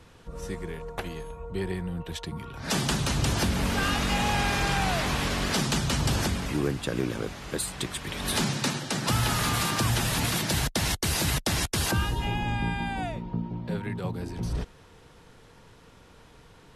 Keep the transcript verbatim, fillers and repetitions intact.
Cigarette, beer, ಬೇರೆ ಏನು interesting ಇಲ್ಲ. You and Charlie will have a best experience. Every dog has its day.